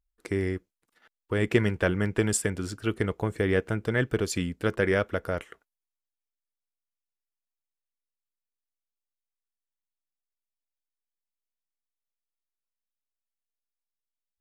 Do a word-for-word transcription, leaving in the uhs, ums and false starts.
que puede que mentalmente no esté, entonces creo que no confiaría tanto en él, pero sí trataría de aplacarlo.